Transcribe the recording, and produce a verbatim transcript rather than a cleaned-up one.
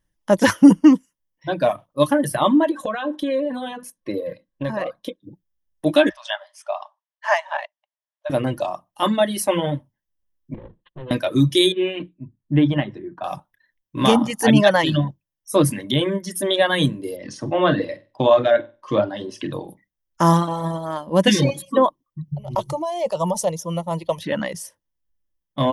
あとなんか、わかんないです。あんまりホラー系のやつって、なんか、はい。結構オカルトじゃないですか。はいはい。だからなんか、あんまりその、なんか受け入れできないというか、ま現あ、あり実味がない。がちのそうですね、現実味がないんで、そこまで怖がくはないんですけど。ああ、私でも、の、あの、悪魔映画がまさにそんな感じかもしれないす。あ